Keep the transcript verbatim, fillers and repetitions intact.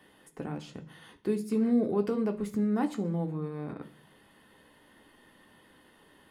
страши. То есть ему, вот он, допустим, начал новую